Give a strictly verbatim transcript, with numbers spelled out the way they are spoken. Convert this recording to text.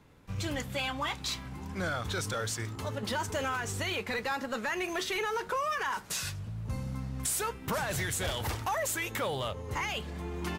Tuna sandwich? No, just R C. Well, for just an R C, you could have gone to the vending machine on the corner. Surprise yourself! R C Cola. Hey!